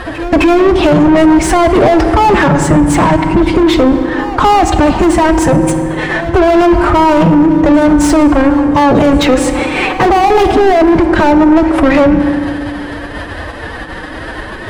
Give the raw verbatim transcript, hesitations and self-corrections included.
The dream came when we saw the old farmhouse in sad confusion, caused by his absence. The women crying, the men sober, all anxious, and all making ready to come and look for him.